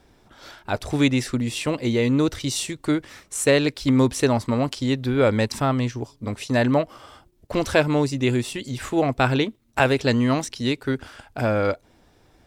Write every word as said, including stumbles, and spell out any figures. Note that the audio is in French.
à trouver des solutions. Et il y a une autre issue que celle qui m'obsède en ce moment, qui est de euh, mettre fin à mes jours. Donc finalement, contrairement aux idées reçues, il faut en parler avec la nuance qui est que... Euh,